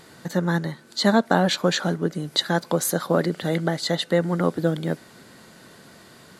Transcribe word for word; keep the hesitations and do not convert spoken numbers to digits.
منه. چقدر براش خوشحال بودیم، چقدر قصه خوردیم تا این بچهش بمونه و به دنیا